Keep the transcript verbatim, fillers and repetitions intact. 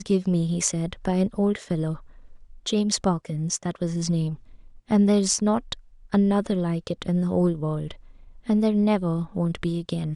give me," he said, "by an old fellow. James Parkins, that was his name. And there's not another like it in the whole world. And there never won't be again."